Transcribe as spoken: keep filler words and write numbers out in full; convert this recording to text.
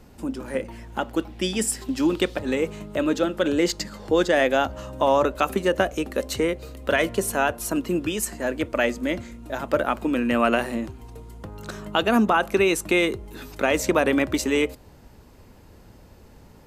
जो है आपको तीस जून के पहले अमेज़ॉन पर लिस्ट हो जाएगा और काफ़ी ज़्यादा एक अच्छे प्राइस के साथ समथिंग बीस हज़ार के प्राइस में यहाँ पर आपको मिलने वाला है। अगर हम बात करें इसके प्राइस के बारे में, पिछले